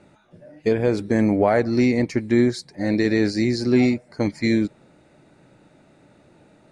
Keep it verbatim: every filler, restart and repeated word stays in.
It has been widely introduced and it is easily confused.